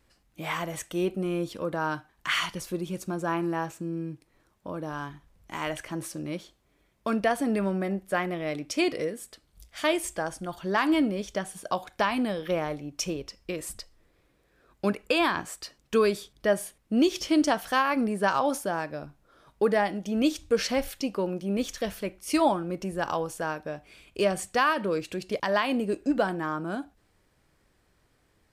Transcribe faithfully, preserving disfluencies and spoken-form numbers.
ja, das geht nicht oder ah, das würde ich jetzt mal sein lassen oder ah, das kannst du nicht. Und das in dem Moment seine Realität ist, heißt das noch lange nicht, dass es auch deine Realität ist. Und erst durch das Nicht-Hinterfragen dieser Aussage oder die Nicht-Beschäftigung, die Nicht-Reflexion mit dieser Aussage, erst dadurch, durch die alleinige Übernahme,